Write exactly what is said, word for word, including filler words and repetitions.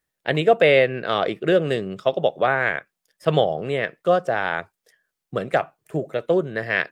อันนี้ก็เป็นเอ่ออีกเรื่องหนึ่งเขาก็บอกว่าสมองเนี่ยก็จะเหมือนกับถูกกระตุ้นนะฮะ